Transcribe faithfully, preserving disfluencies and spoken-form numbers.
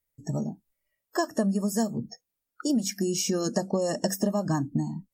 Как там его зовут? Имечко еще такое экстравагантное.